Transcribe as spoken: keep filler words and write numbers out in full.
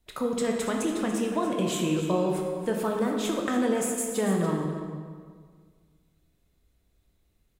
Quarter twenty twenty-one issue of the Financial Analyst's Journal.